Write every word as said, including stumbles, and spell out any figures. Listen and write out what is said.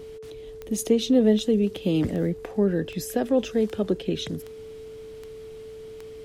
The station eventually became a reporter to several trade publications.